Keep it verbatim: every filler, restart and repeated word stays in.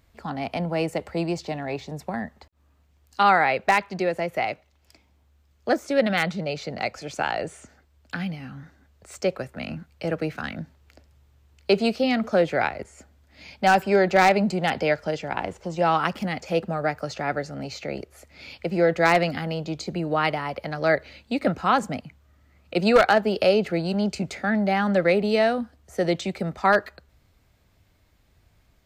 on it in ways that previous generations weren't. All right, back to do as I say. Let's do an imagination exercise. I know. Stick with me. It'll be fine. If you can, close your eyes. Now, if you are driving, do not dare close your eyes because, y'all, I cannot take more reckless drivers on these streets. If you are driving, I need you to be wide-eyed and alert. You can pause me. If you are of the age where you need to turn down the radio so that you can park